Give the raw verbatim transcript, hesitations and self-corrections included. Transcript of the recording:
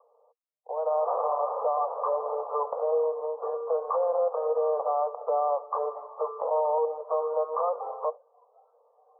When I non-stop, say it's okay, me just a little bit of non-stop. Baby, so cold, he's from the north,